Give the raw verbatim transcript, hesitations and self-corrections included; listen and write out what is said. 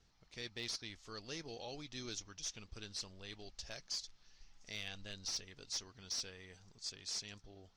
Okay, basically for a label, all we do is we're just going to put in some label text and then save it. So we're going to say, let's say sample